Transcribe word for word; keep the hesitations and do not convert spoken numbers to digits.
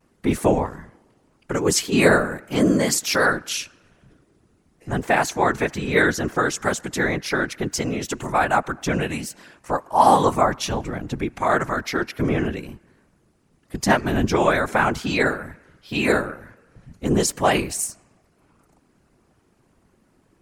before. But it was here, in this church. And then fast forward fifty years, and First Presbyterian Church continues to provide opportunities for all of our children to be part of our church community. Contentment and joy are found here, here, in this place.